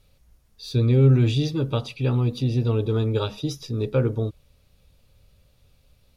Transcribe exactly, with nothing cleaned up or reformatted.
Ce néologisme, particulièrement utilisé dans le domaine graphiste, n'est pas le bon.